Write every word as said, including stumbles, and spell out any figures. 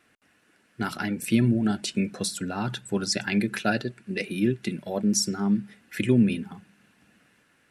Nach einem viermonatigen Postulat wurde sie eingekleidet und erhielt den Ordensnamen Philomena.